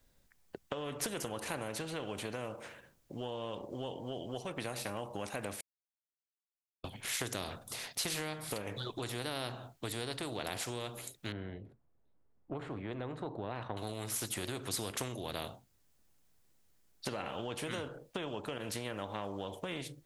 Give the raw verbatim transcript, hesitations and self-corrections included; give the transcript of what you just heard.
呃，这个怎么看呢？就是我觉得我我我我会比较想要国泰的。是的，其实对。我我觉得，我觉得对我来说，嗯，我属于能做国外航空公司，绝对不做中国的。是吧？我觉得嗯对我个人经验的话，我会